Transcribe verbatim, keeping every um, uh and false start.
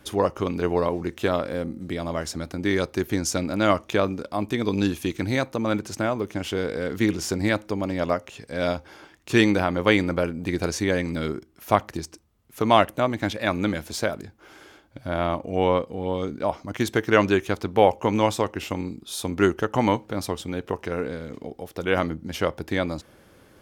våra kunder i våra olika eh, ben av verksamheten, det är att det finns en, en ökad, antingen då nyfikenhet om man är lite snäll och kanske eh, vilsenhet om man är elak, eh, kring det här med vad innebär digitalisering nu faktiskt för marknaden, men kanske ännu mer för sälj. Uh, och, och, ja, man kan ju spekulera om drivkrafter bakom några saker som, som brukar komma upp. En sak som ni plockar uh, ofta, det är det här med, med köpbeteenden.